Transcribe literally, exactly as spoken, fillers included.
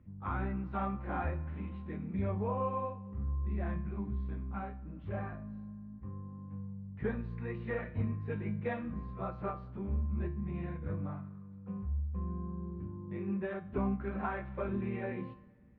Einsamkeit kriecht in mir hoch, wie ein Blues im alten Jazz. Künstliche Intelligenz, was hast du mit mir gemacht? In der Dunkelheit verliere ich